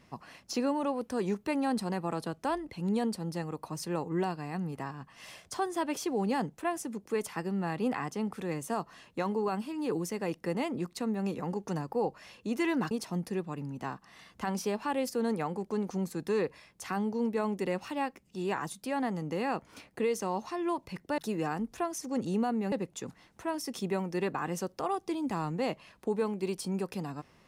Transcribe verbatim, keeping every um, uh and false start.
지금으로부터 육백 년 전에 벌어졌던 백년 전쟁으로 거슬러 올라가야 합니다. 천사백십오 년 프랑스 북부의 작은 마을인 아젠크루에서 영국왕 헨리 오 세가 이끄는 육천 명의 영국군하고 이들을 막이 전투를 벌입니다. 당시에 활을 쏘는 영국군 궁수들, 장궁병들의 활약이 아주 뛰어났는데요. 그래서 활로 백발기 위한 프랑스군 이만 명의 백중, 프랑스 기병들을 말에서 떨어뜨린 다음에 보병들이 진격해 나가